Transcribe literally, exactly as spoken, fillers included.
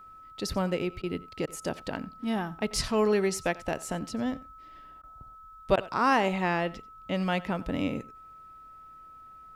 just wanted the A P to get stuff done. Yeah. I totally respect that sentiment. But I had in my company